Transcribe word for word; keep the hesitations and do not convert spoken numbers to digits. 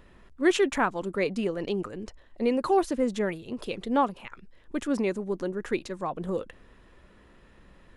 Richard travelled a great deal in England, and in the course of his journeying came to Nottingham, which was near the woodland retreat of Robin Hood.